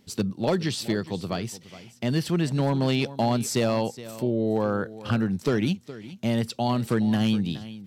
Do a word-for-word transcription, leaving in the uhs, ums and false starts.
It's the larger spherical device, and this one is normally on sale for one hundred thirty dollars, and it's on for ninety dollars.